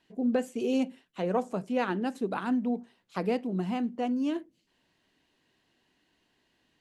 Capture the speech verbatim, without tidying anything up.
يكون بس ايه هيرفه فيها عن نفسه، يبقى عنده حاجات ومهام تانية